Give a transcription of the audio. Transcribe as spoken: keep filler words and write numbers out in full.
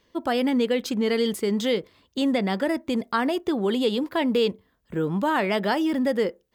பயண நிகழ்ச்சி நிரலில் சென்று இந்த நகரத்தின் அனைத்து ஒளியையும் கண்டேன். ரொம்ப அழகாய் இருந்தது.